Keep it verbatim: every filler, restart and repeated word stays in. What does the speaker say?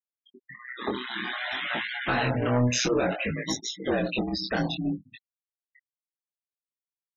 I have known true alchemists, true alchemists continue.